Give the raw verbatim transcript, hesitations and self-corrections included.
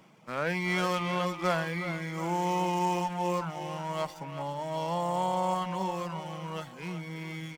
حي القيوم الرحمن الرحيم